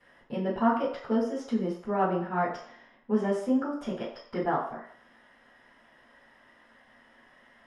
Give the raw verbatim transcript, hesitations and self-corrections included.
In the pocket closest to his throbbing heart was a single ticket to Belpher.